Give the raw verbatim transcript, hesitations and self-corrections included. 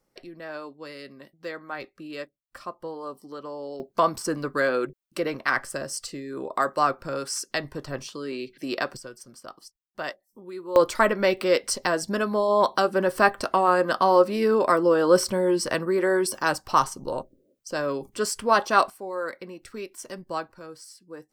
You know, when there might be a couple of little bumps in the road getting access to our blog posts and potentially the episodes themselves. But we will try to make it as minimal of an effect on all of you, our loyal listeners and readers, as possible. So just watch out for any tweets and blog posts with